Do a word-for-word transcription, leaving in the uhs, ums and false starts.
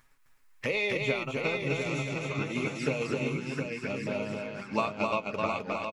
Hey, Jonathan, this is pretty exciting. I'm, uh,